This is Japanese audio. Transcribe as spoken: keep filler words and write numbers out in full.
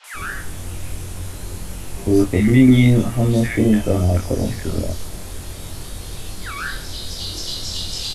エビに反応してるみたいなのあるから、それは。